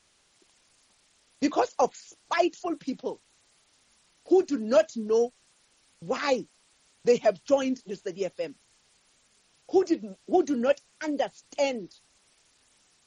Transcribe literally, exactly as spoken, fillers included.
because of spiteful people who do not know why they have joined Lesedi F M, who did who do not understand